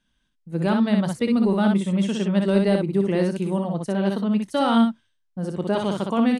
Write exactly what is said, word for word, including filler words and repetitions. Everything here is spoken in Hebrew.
וגם מספיק מגוון בשביל מישהו שבאמת לא יודע בדיוק לאיזה כיוון הוא רוצה ללכת במקצוע, אז זה פותח לך כל מיני